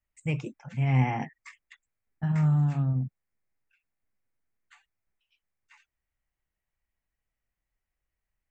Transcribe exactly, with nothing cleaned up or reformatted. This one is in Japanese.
ですね、きっとね。うん。